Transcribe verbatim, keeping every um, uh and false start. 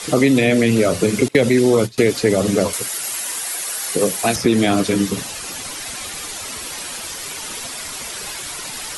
अभी नए में ही आते हैं क्योंकि अभी वो अच्छे अच्छे गाने गाते हैं, तो ऐसे ही में आ जाएंगे।